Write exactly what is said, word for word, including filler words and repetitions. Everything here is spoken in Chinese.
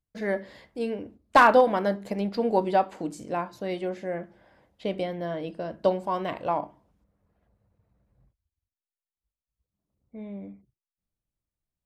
是因大豆嘛，那肯定中国比较普及啦，所以就是这边的一个东方奶酪。嗯。